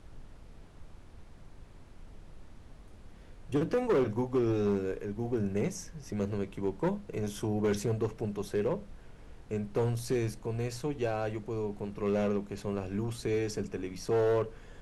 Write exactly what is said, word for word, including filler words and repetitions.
Yo tengo el Google, el Google Nest, si más no me equivoco, en su versión dos punto cero. Entonces con eso ya yo puedo controlar lo que son las luces, el televisor,